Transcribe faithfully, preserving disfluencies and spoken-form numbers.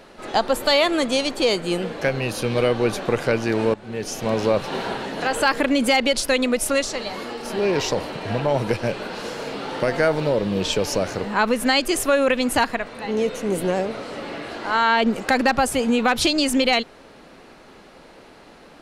А постоянно девять и один. Комиссию на работе проходил вот месяц назад. Про сахарный диабет что-нибудь слышали? Слышал, много. Пока в норме еще сахар. А вы знаете свой уровень сахара? Нет, не знаю. А когда последний вообще не измеряли?